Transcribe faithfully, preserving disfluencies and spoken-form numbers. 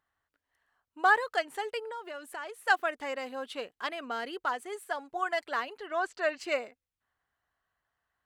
મારો કન્સલ્ટિંગનો વ્યવસાય સફળ થઈ રહ્યો છે અને મારી પાસે સંપૂર્ણ ક્લાયન્ટ રોસ્ટર છે.